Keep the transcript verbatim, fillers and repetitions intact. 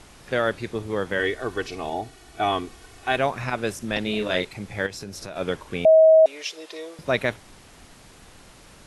there are people who are very original. Um, I don't have as many like comparisons to other queens I usually do. Like I've